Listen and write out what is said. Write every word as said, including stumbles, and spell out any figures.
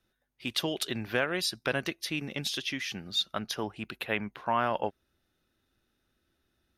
He taught in various Benedictine institutions until he became prior of